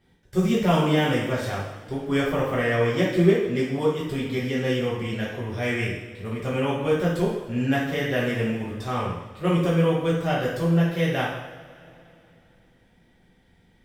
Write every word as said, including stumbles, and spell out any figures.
Tuthie tauni ya Naivasha tukuya barabara ya Waiyaki niguo ituingirie Nairobi Nakuru Highway kilomita mirongo itatu na kenda ni Limuru Town, kilomita mirongo itandatu na kenda